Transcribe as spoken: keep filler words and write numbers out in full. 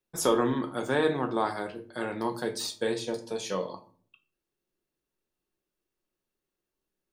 Is orm a bheith nuair láthair ar an ócáid spéisialta seo.